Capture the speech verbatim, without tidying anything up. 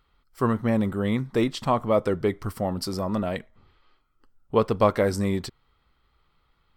For McMahon and Green, they each talk about their big performances on the night, what the Buckeyes needed to